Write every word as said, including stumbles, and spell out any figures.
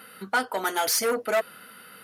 com en el seu propi